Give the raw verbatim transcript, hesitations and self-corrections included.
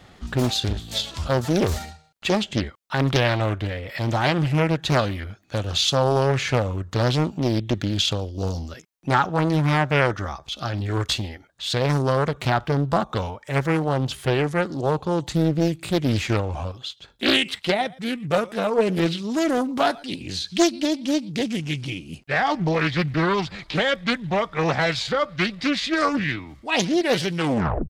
consists of you. Just you. I'm Dan O'Day, and I'm here to tell you that a solo show doesn't need to be so lonely. Not when you have airdrops on your team. Say hello to Captain Bucko, everyone's favorite local T V kiddie show host. It's Captain Bucko and his little buckies. Gig, gig, gig, gig, gig, gig. Now, boys and girls, Captain Bucko has something to show you. Why, he doesn't know.